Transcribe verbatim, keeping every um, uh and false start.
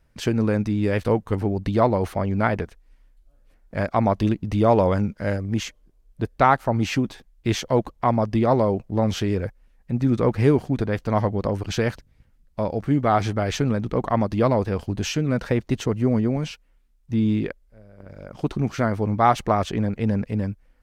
Sunderland die heeft ook bijvoorbeeld Diallo van United. Uh, Amad Diallo. En uh, Mich- de taak van Michoud is ook Amad Diallo lanceren. En die doet ook heel goed. Daar heeft Ten Hag ook wat over gezegd. Uh, op huurbasis bij Sunderland doet ook Amad Diallo het heel goed. Dus Sunderland geeft dit soort jonge jongens die uh, goed genoeg zijn voor een basisplaats in een, in een, in een